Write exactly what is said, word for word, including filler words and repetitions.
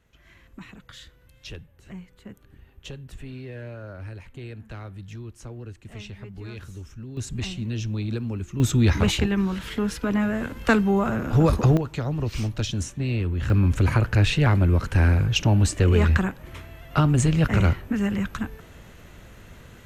ما حرقش. تشد ايه تشد تشد في هالحكايه نتاع فيديو تصورت كيفاش ايه يحبوا ياخذوا فلوس باش ايه ينجموا يلموا الفلوس ويحرقوا باش يلموا الفلوس. انا طلبوا هو هو كي عمره ثمانية عشر سنه ويخمم في الحرقه، شو يعمل وقتها؟ شنو مستواه؟ يقرا. اه مازال يقرا ايه مازال يقرا.